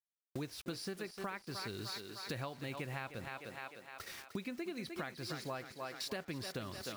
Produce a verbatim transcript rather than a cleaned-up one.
with specific practices to help make it happen. We can think of these practices like stepping stones.